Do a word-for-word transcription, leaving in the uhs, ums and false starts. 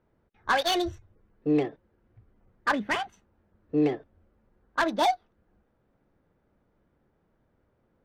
Are we enemies? No. Are we friends? No. Are we gay?